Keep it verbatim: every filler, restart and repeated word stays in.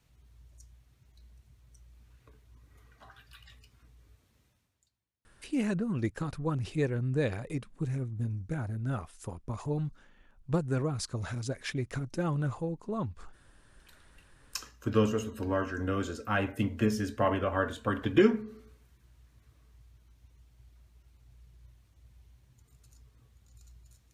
If he had only caught one here and there, it would have been bad enough for Pahom, but the rascal has actually cut down a whole clump. For those of us with the larger noses, I think this is probably the hardest part to do.